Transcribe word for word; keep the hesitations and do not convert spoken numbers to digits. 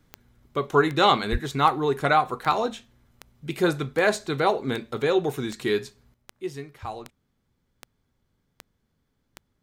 but pretty dumb, and they're just not really cut out for college because the best development available for these kids is in college.